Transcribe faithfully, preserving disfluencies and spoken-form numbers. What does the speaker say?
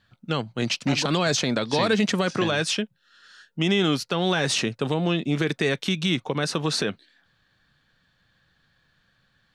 Não, a gente, a gente tá no oeste ainda. Agora sim, a gente vai pro sim. leste. Meninos, então leste. Então vamos inverter aqui. Gui, começa você.